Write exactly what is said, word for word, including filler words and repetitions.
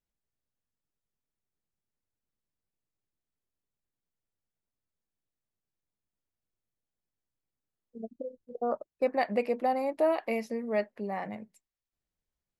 Pero, ¿qué pla- ¿de qué planeta es el Red Planet?